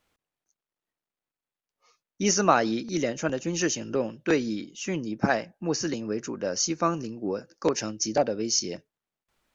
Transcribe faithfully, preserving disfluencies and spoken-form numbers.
伊斯玛仪一连串的军事行动对以逊尼派穆斯林为主的西方邻国构成极大的威胁。